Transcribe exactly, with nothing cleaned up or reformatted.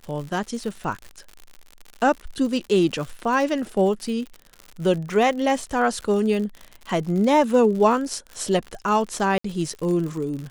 for that is a fact. Up to the age of five and forty, the dreadless Tarasconian had never once slept outside his own room.